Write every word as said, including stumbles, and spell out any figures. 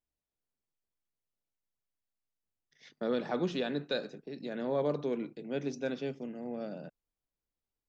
ما بيلحقوش يعني. انت يعني هو برضو المجلس ده انا شايفه ان هو